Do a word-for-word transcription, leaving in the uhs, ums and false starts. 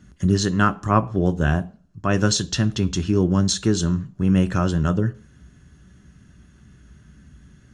And is it not probable that, by thus attempting to heal one schism, we may cause another?